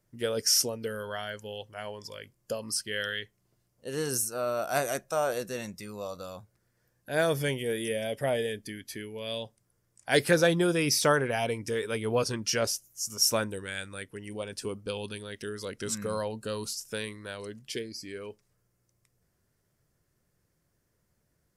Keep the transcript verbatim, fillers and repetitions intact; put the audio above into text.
You get like Slender Arrival. That one's like dumb scary. It is. Uh, I I thought it didn't do well though. I don't think it. Yeah, it probably didn't do too well. I because I knew they started adding like it wasn't just the Slender Man. Like when you went into a building, like there was like this mm. girl ghost thing that would chase you.